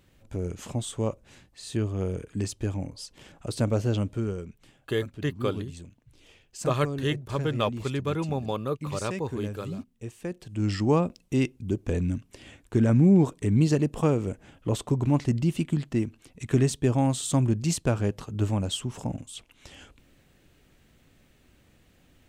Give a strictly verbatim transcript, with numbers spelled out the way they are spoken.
euh, François sur euh, l'espérance. Alors, c'est un passage un peu, euh, un peu douloureux, disons. Saint Paul est très réaliste, il sait que la vie est faite de joie et de peine, que l'amour est mis à l'épreuve lorsqu'augmentent les difficultés et que l'espérance semble disparaître devant la souffrance.